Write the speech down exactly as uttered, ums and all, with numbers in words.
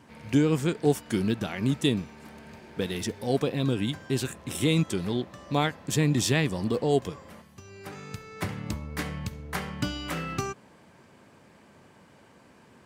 durven of kunnen daar niet in. Bij deze open M R I is er geen tunnel, maar zijn de zijwanden open.